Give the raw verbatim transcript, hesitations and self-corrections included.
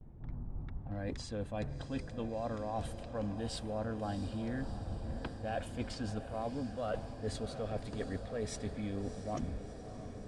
All right, so if I click the water off from this water line here, that fixes the problem, but this will still have to get replaced if you want